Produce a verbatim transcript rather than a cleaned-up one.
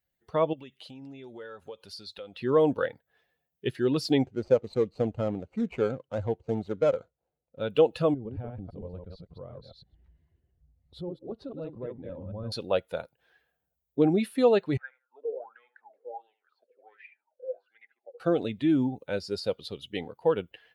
probably keenly aware of what this has done to your own brain. If you're listening to this episode sometime in the future, I hope things are better. Uh, don't tell me what happens though, like a surprise. So what's it like right now, and why is it like that? When we feel like we have little or no control over the situation, as many people currently do, as this episode is being recorded,